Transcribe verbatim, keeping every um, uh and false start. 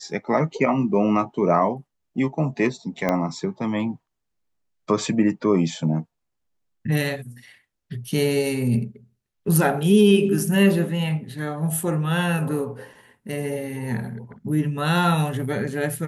É claro que há um dom natural e o contexto em que ela nasceu também possibilitou isso, né? É, porque os amigos, né, já vem, já vão formando, é, o irmão já vai, já vai